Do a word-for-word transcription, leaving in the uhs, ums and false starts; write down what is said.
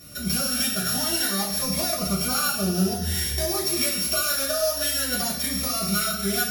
You never get the cleaner up, so play with the throttle a little. And once you get it started, oh, maybe in about two thousand R P M.